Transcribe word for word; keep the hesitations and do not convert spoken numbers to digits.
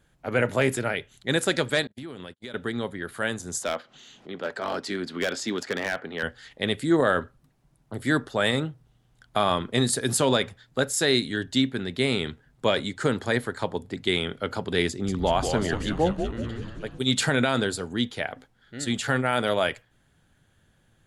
I better play it tonight. And it's like event viewing. Like, you got to bring over your friends and stuff. And you'd be like, oh, dudes, we got to see what's going to happen here. And if you are, if you're playing, um, and, it's, and so, like, let's say you're deep in the game, but you couldn't play for a couple of game, a couple days, and you lost, lost some of your people. Mm-hmm. Like, when you turn it on, there's a recap. Mm-hmm. So you turn it on, they're like,